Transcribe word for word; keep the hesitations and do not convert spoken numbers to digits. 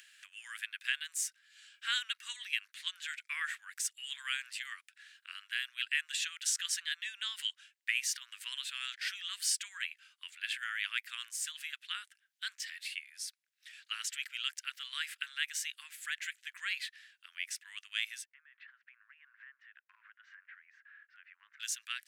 The War of Independence, how Napoleon plundered artworks all around Europe, and then we'll end the show discussing a new novel based on the volatile true love story of literary icons Sylvia Plath and Ted Hughes. Last week we looked at the life and legacy of Frederick the Great, and we explored the way his image has been reinvented over the centuries. So if you want to listen back